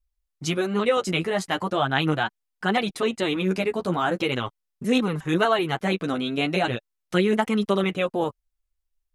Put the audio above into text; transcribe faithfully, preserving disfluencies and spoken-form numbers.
自分の領地で暮らしたことはないのだ。かなりちょいちょい見受けることもあるけれど、随分風変わりなタイプの人間である、というだけに留めておこう。